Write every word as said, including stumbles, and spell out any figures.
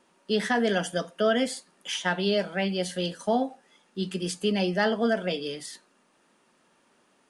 Hija de los doctores Xavier Reyes Feijóo y Cristina Hidalgo de Reyes.